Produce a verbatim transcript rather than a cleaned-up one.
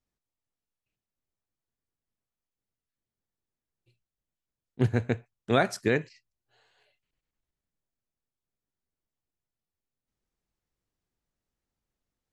Well, that's good.